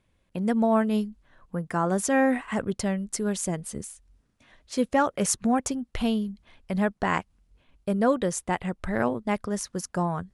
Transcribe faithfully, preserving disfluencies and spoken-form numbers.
In the morning, when Gulizar had returned to her senses, she felt a smarting pain in her back and noticed that her pearl necklace was gone.